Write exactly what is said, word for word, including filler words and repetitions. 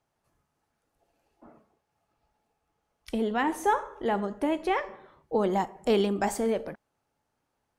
el vaso, la botella o la, el envase de perfume.